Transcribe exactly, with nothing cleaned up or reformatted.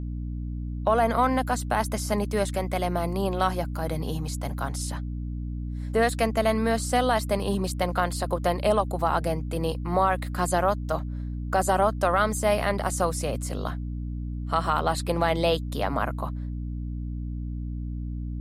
Olen onnekas päästessäni työskentelemään niin lahjakkaiden ihmisten kanssa. Työskentelen myös sellaisten ihmisten kanssa, kuten elokuva-agenttini Mark Casarotto, Casarotto Ramsey and Associatesilla. Haha, laskin vain leikkiä, Marko.